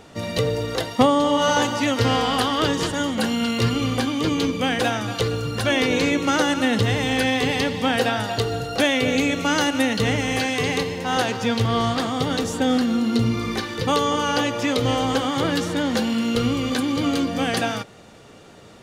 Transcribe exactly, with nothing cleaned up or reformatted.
हो आज मौसम बड़ा बेईमान है, बड़ा बेईमान है आज मौसम। हो आज मौसम